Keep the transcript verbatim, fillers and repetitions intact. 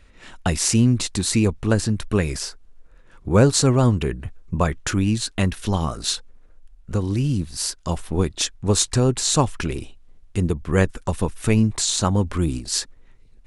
I seemed to see a pleasant place, well surrounded by trees and flowers, the leaves of which were stirred softly in the breath of a faint summer breeze.